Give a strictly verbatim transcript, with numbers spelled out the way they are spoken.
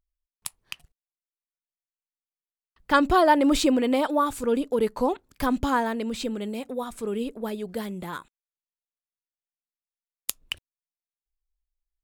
Kampala nĩ mũciĩ mũnene wa bũrũri ũrĩkũ? Kampala nĩ mũciĩ mũnene wa bũrũri wa Uganda.